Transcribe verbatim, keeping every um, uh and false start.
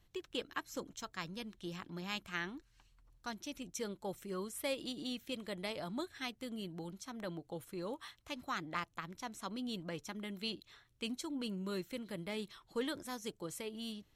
tiết kiệm áp dụng cho cá nhân kỳ hạn mười hai tháng. Còn trên thị trường cổ phiếu xê i i phiên gần đây ở mức hai mươi tư nghìn bốn trăm đồng một cổ phiếu, thanh khoản đạt tám trăm sáu mươi nghìn bảy trăm đơn vị. Tính trung bình mười phiên gần đây, khối lượng giao dịch của xê i i